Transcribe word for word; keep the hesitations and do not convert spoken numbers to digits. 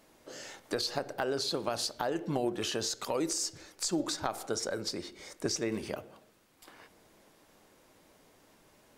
Das hat alles so was Altmodisches, Kreuzzugshaftes an sich. Das lehne ich ab.